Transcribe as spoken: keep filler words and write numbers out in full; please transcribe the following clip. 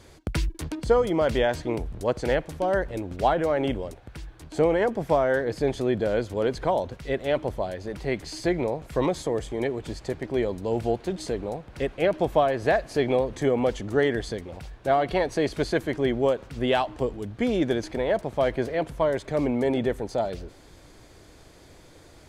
So you might be asking, what's an amplifier and why do I need one? So an amplifier essentially does what it's called. It amplifies. It takes signal from a source unit, which is typically a low voltage signal. It amplifies that signal to a much greater signal. Now I can't say specifically what the output would be that it's going to amplify, because amplifiers come in many different sizes.